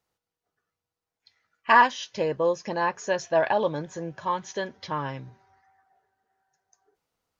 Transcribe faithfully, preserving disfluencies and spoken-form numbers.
Hash tables can access their elements in constant time.